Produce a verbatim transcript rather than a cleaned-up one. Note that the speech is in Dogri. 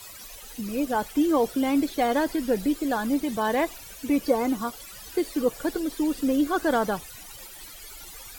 में रातीं ऑकलैंड शैह्रा च गड्डी चलाने दे बारै बेचैन हा ते सुरक्खत मसूस नेईं हा करा दा।